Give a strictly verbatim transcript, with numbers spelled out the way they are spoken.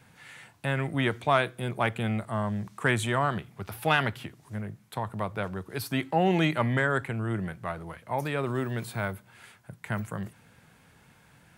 And we apply it in, like in um, Crazy Army with the Flammacue. We're going to talk about that real quick. It's the only American rudiment, by the way. All the other rudiments have, have come from